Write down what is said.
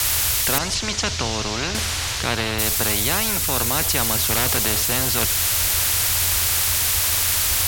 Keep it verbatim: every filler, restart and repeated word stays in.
Transmițătorul, care preia informația măsurată de senzor